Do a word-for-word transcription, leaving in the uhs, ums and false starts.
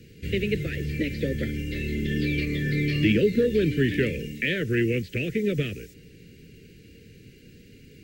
Saving advice next Oprah. The Oprah Winfrey Show. Everyone's talking about it.